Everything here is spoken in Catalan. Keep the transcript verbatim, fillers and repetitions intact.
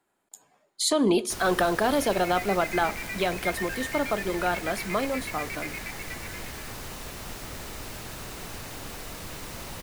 Són nits en què encara és agradable vetlar i en què els motius per a perllongar-les mai no ens falten.